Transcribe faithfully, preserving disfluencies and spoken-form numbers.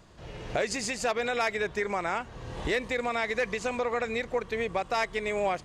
I C C ಸಭೆನಲ್ಲಿ ಆಗಿದೆ ತೀರ್ಮಾನ. ಏನು ತೀರ್ಮಾನ ಆಗಿದೆ? ಡಿಸೆಂಬರ್ ಒಳಗಡೆ ನೀರು ಕೊಡ್ತೀವಿ, ಭತ್ತ ಹಾಕಿ ನೀವು ಅಷ್ಟೇ